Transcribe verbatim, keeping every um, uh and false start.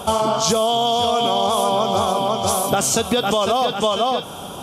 جانانم. دستت بیاد بالا بالا.